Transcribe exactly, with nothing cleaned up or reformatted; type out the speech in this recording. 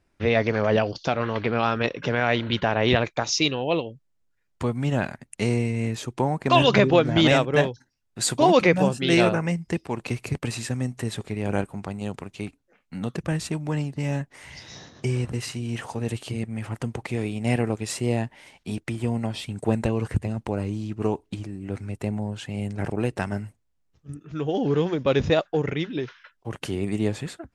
idea que me vaya a gustar o no, que me va a, me- que me va a invitar a ir al casino o algo. Pues mira, eh, supongo que me has ¿Cómo que leído pues la mira, mente. bro? Supongo ¿Cómo que que me pues has leído la mira? mente porque es que precisamente eso quería hablar, compañero. Porque ¿no te parece buena idea eh, decir, joder, es que me falta un poquito de dinero, lo que sea, y pillo unos cincuenta euros que tenga por ahí, bro, y los metemos en la ruleta, man? No, bro, me parece horrible. ¿Por qué dirías eso?